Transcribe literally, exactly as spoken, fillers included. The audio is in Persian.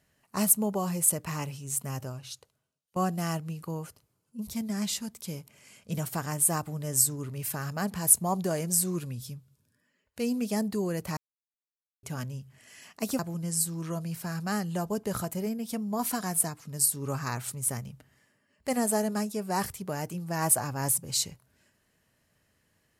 از مباحثه پرهیز نداشت. با نرمی گفت این که نشد که، اینا فقط زبون زور میفهمن، پس ما هم دائم زور میگیم. به این میگن دوره تانی. اگه زبون زور رو میفهمن لابد به خاطر اینه که ما فقط زبون زور رو حرف میزنیم. به نظر من یه وقتی باید این وضع عوض بشه.